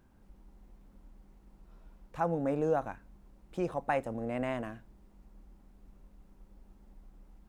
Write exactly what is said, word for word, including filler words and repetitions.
ถ้ามึงไม่เลือกอ่ะพี่เขาไปจากมึงแน่ๆนะ